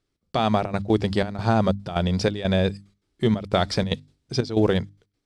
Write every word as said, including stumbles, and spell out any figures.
päämääränä kuitenkin aina häämöttää, niin se lienee ymmärtääkseni se suurin